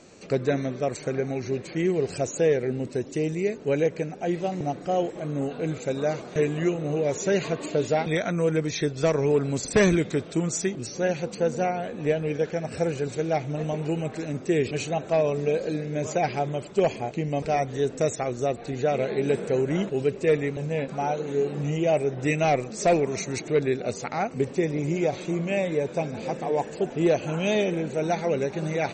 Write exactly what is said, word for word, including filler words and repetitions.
قدام الظرف اللي موجود فيه والخسائر المتتالية، ولكن أيضا نقاو أنه الفلاح اليوم هو صيحة فزع، لأنه اللي باش يتضر هو المستهلك التونسي. صيحة فزع لأنه إذا كان خرج الفلاح من منظومة الإنتاج مش نقاو المساحة مفتوحة كما قاعد تسعى وزارة التجارة إلى التوريد، وبالتالي هنا مع انهيار الدينار تصورش باش تولي الأسعار. بالتالي هي حماية حتى وقفت، هي حماية للفلاح ولكن هي